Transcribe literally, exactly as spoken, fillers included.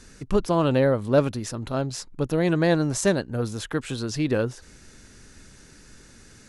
He puts on an air of levity sometimes, but there ain't a man in the Senate knows the Scriptures as he does.